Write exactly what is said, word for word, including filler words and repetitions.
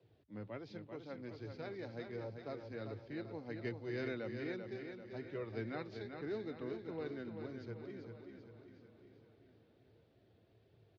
Me parecen cosas necesarias, hay que adaptarse a los tiempos, hay que cuidar el ambiente, hay que ordenarse. Creo que todo esto va en el buen sentido.